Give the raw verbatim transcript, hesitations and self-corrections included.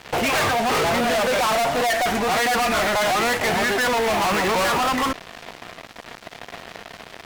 ঠিক আছে আবার করে একটা ভিডিও